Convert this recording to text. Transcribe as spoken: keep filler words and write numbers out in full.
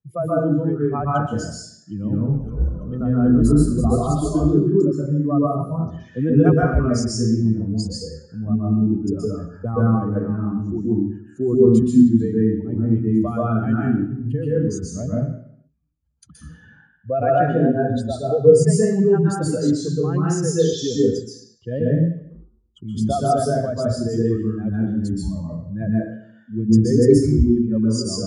If I don't create podcasts, you know, I mean, I, I listen to lots of stuff to do, it's going to be a lot of fun. And then that happens, I say anything I want to say. I'm a little bit uh, down right now, I'm forty, forty-two today, ninety-five, ninety, careless, right? But I can't imagine stop. But he's saying we don't have to say, it's a mindset shift, okay? So you stop sacrificing today for an imaginary tomorrow. And that, when today's complete, you know,